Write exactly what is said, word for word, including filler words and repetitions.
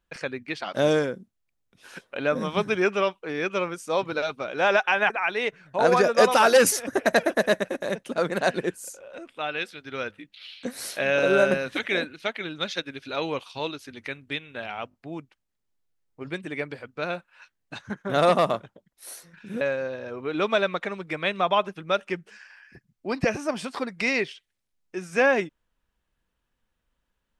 دخل الجيش عافيه. اه. لما فضل يضرب يضرب الثواب بالقفا، لا لا انا عليه، هو اللي اطلع ضربك. الاسم. اطلع من على الاسم. اطلع على اسمه دلوقتي. لا آه، لا. فاكر فاكر المشهد اللي في الاول خالص اللي كان بين عبود والبنت اللي كان بيحبها. اه. آه، اللي هما لما كانوا متجمعين مع بعض في المركب، وانت اساسا مش هتدخل الجيش ازاي؟